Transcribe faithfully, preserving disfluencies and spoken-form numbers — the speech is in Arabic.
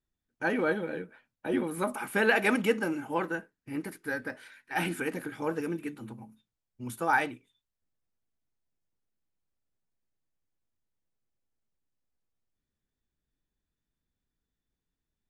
ايوه ايوه ايوه ايوه بالظبط حرفيا. لا جامد جدا الحوار ده، يعني انت تت- تت- تأهل فرقتك، الحوار ده جامد جدا طبعا، مستوى عالي.